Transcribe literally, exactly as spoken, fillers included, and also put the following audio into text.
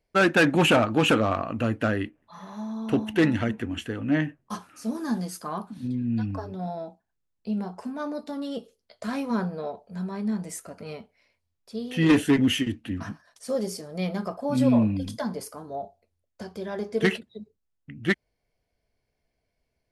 大体ご社、ご社が大体トップじゅうに入ってあましたよね。あ、あ、そうなんですか？うなんかあん。の、今、熊本に台湾の名前なんですかね。T、ティーエスエムシー っていう。あ、そうですよね。なんか工う場できん。たんですか？もう。建てられてるでき、途中。で